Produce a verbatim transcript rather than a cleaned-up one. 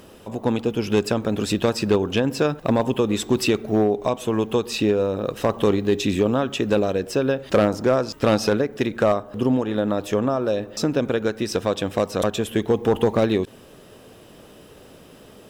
Am avut Comitetul Județean pentru Situații de Urgență, am avut o discuție cu absolut toți factorii decizionali, cei de la rețele, Transgaz, Transelectrica, drumurile naționale. Suntem pregătiți să facem față acestui cod portocaliu.